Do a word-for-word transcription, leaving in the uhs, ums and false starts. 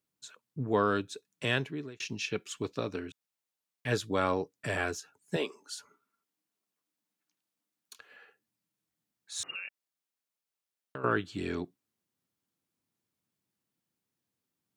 words, and relationships with others, as well as things. So, where are you